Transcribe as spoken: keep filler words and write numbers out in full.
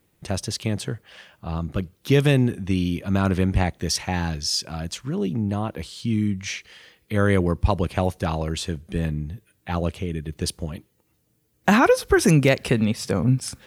testis cancer. Um, but given the amount of impact this has, uh, it's really not a huge area where public health dollars have been allocated at this point. How does a person get kidney stones?